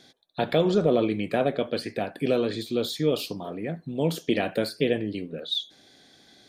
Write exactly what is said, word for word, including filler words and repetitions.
A causa de la limitada capacitat i la legislació a Somàlia, molts pirates eren lliures.